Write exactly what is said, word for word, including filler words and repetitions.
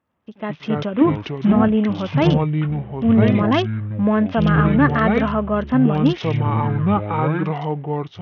का सिटहरू नलिनुहोस् है। उनले मलाई मञ्चमा आउन आग्रह गर्छन् भनी